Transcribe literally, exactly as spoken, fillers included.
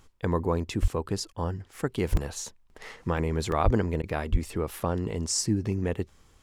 and we're going to focus on forgiveness. My name is Rob, and I'm going to guide you through a fun and soothing meditation